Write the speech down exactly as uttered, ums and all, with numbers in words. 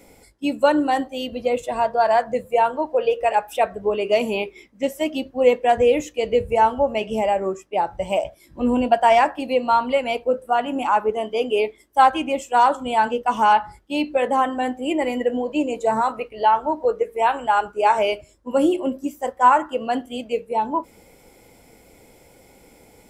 कि वन मंत्री विजय शाह द्वारा दिव्यांगों को लेकर अपशब्द बोले गए हैं, जिससे कि पूरे प्रदेश के दिव्यांगों में गहरा रोष व्याप्त है। उन्होंने बताया कि वे मामले में कोतवाली में आवेदन देंगे। साथ ही देशराज ने आगे कहा कि प्रधानमंत्री नरेंद्र मोदी ने जहां विकलांगों को दिव्यांग नाम दिया है, वहीं उनकी सरकार के मंत्री दिव्यांगों